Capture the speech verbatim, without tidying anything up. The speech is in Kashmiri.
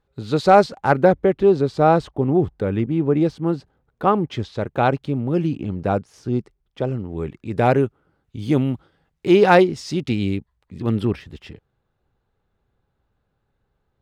زٕساس اردہَ پیٹھ زٕساس کنُۄہُ تعلیٖمی ورۍ یَس مَنٛز کم چھِ سرکار کہِ مٲلی اِمداد سۭتۍ چلن وٲلۍ ادارٕ یِم A I C T E یٕک منظور شُدٕ چھِ؟